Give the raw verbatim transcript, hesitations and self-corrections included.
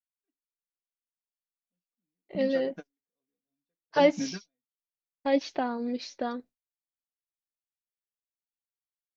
Oyuncak Evet. terlik alıyorum. Oyuncak terlik ne demek? Taş, taş da almıştım.